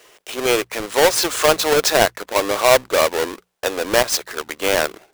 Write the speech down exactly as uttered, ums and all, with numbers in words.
He made a convulsive frontal attack upon the hobgoblin, and the massacre began.